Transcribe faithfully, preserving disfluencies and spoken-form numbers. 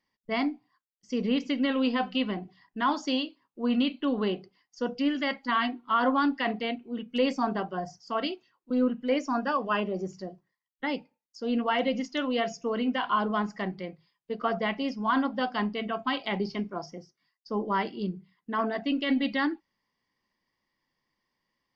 Then see, read signal we have given. Now see, we need to wait. So till that time R one content will place on the bus. Sorry, we will place on the Y register, right? So in Y register we are storing the R one's content because that is one of the content of my addition process. So Y in. Now nothing can be done.